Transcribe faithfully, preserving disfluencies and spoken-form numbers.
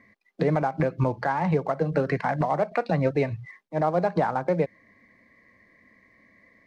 để mà đạt được một cái hiệu quả tương tự thì phải bỏ rất rất là nhiều tiền. Nhưng đối với tác giả là cái việc